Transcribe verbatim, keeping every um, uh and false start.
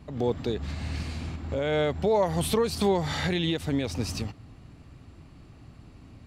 Работы по устройству рельефа местности.